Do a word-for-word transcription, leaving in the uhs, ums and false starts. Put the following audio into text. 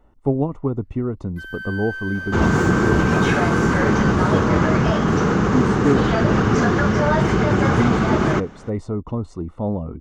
For what were the Puritans but the lawfully believing? Whose steps they so closely followed.